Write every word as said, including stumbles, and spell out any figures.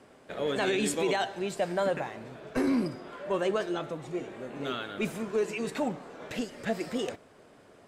Oh, no, we used, to be the, we used to have another band. Well, they weren't the Love Dogs really. But no, no. We, it, was, it was called Pete, Perfect Peter.